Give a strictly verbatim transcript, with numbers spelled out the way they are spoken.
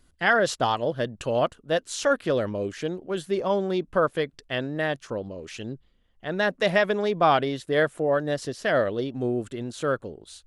Aristotle had taught that circular motion was the only perfect and natural motion, and that the heavenly bodies therefore necessarily moved in circles.